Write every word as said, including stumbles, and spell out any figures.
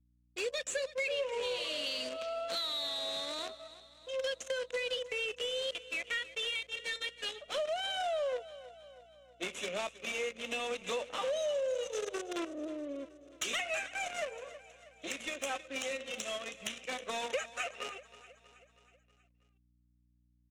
You look so pretty, babe. Aww. You look so pretty, baby. If you're happy and you know it, go, oh! If you're happy and you know it, go, oh! If you're happy and you know it, you can go.